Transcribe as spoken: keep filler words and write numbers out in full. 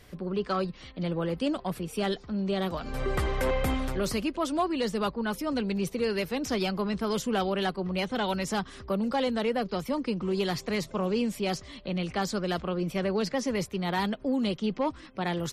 Se publica hoy en el Boletín Oficial de Aragón. Los equipos móviles de vacunación del Ministerio de Defensa ya han comenzado su labor en la comunidad aragonesa con un calendario de actuación que incluye las tres provincias. En el caso de la provincia de Huesca se destinarán un equipo para los